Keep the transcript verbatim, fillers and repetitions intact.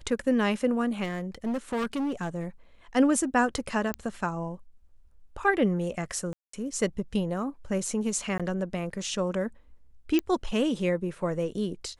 took the knife in one hand and the fork in the other, and was about to cut up the fowl. "Pardon me, Excellency," said Peppino, placing his hand on the banker's shoulder. "People pay here before they eat."